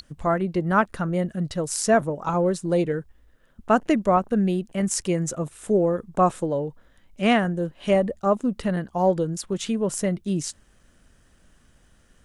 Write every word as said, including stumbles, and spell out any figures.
The party did not come in until several hours later, but they brought the meat and skins of four buffalo, and the head of Lieutenant Alden's, which he will send east.